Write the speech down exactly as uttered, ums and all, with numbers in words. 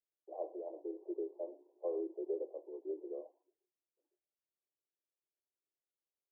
to have the anniversary they come, or they did a couple of years ago.